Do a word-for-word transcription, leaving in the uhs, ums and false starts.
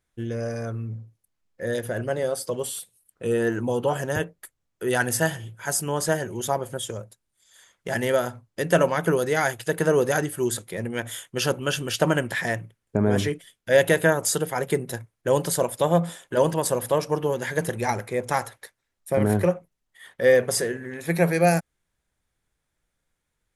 ال- آه، في المانيا يا اسطى بص، آه، الموضوع هناك يعني سهل، حاسس ان هو سهل وصعب في نفس الوقت. يعني ايه بقى؟ انت لو معاك الوديعه كده كده الوديعه دي فلوسك، يعني ما- مش هت- مش مش تمن امتحان. تمام. ماشي. هي كده كده هتصرف عليك انت لو انت صرفتها، لو انت ما صرفتهاش برضو دي حاجه ترجع لك، هي بتاعتك. فاهم تمام. الفكره؟ آه، بس الفكره في ايه بقى؟